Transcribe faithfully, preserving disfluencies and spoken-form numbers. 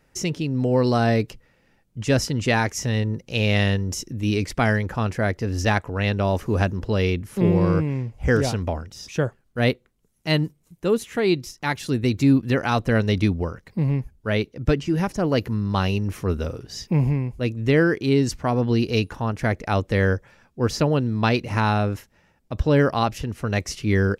Thinking more like Justin Jackson and the expiring contract of Zach Randolph, who hadn't played for mm, Harrison yeah. Barnes. Sure. Right? And those trades, actually, they do, they're out there and they do work. Mm-hmm. Right? But you have to, like, mine for those. Mm-hmm. Like, there is probably a contract out there where someone might have a player option for next year